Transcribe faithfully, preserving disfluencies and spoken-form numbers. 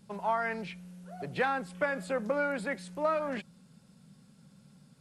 Orange, the John Spencer Blues Explosion.